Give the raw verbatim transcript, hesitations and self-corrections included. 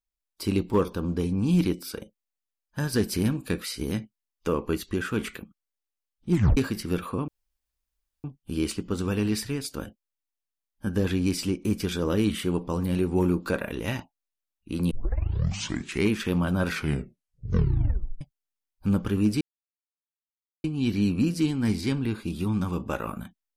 телепортом до Нирицы, а затем, как все, топать пешочком. И ехать верхом, если позволяли средства. Даже если эти желающие выполняли волю короля и не святейшая монаршия на проведение ревизии на землях юного барона.